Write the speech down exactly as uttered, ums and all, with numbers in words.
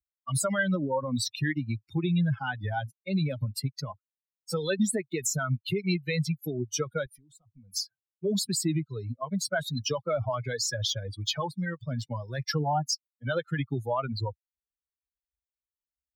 I'm somewhere in the world on a security gig, putting in the hard yards, ending up on TikTok. So the legends that get some keep me advancing forward Jocko fuel supplements. More specifically, I've been smashing the Jocko Hydrate sachets, which helps me replenish my electrolytes and other critical vitamins while